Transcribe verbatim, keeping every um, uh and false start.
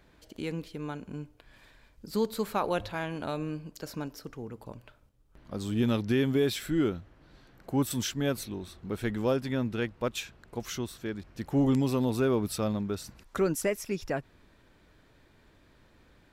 irgendjemanden so zu verurteilen, ähm, dass man zu Tode kommt. Also je nachdem, wer ich fühle. Kurz und schmerzlos. Bei Vergewaltigern direkt Batsch, Kopfschuss, fertig. Die Kugel muss er noch selber bezahlen am besten. Grundsätzlich da